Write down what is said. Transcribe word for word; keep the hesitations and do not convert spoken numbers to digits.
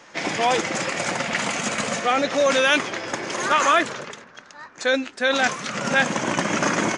Right, round the corner then. That way. Turn, turn left, left.